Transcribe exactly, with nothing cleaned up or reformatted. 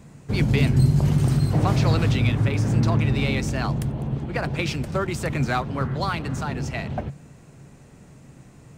Where you been? Functional imaging interface isn't talking to the A S L. We got a patient thirty seconds out and we're blind inside his head.